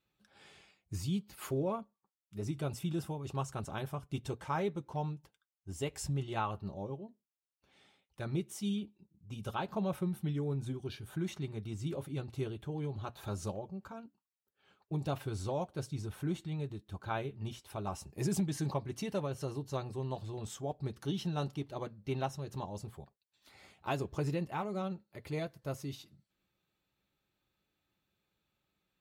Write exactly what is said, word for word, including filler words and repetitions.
sieht vor, der sieht ganz vieles vor, aber ich mache es ganz einfach, die Türkei bekommt sechs Milliarden Euro, damit sie die drei Komma fünf Millionen syrische Flüchtlinge, die sie auf ihrem Territorium hat, versorgen kann und dafür sorgt, dass diese Flüchtlinge die Türkei nicht verlassen. Es ist ein bisschen komplizierter, weil es da sozusagen so noch so einen Swap mit Griechenland gibt, aber den lassen wir jetzt mal außen vor. Also, Präsident Erdogan erklärt, dass sich